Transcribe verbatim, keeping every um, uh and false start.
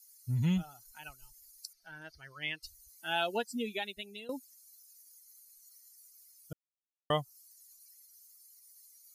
Mm-hmm. Uh, I don't know. Uh, that's my rant. Uh, what's new? You got anything new? Bro.